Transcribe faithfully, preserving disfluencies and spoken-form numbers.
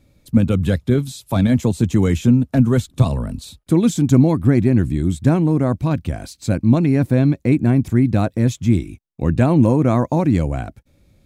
objectives, financial situation, and risk tolerance. To listen to more great interviews, download our podcasts at money f m eight nine three dot s g or download our audio app.